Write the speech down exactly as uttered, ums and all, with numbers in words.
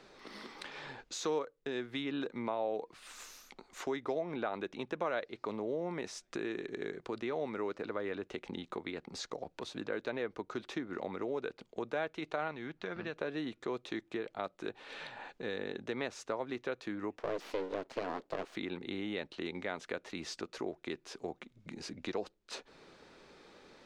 så vill Mao f- få igång landet, inte bara ekonomiskt eh, på det området eller vad gäller teknik och vetenskap och så vidare, utan även på kulturområdet. Och där tittar han ut över mm. detta rike och tycker att eh, det mesta av litteratur och poesi, teater och film är egentligen ganska trist och tråkigt och grått.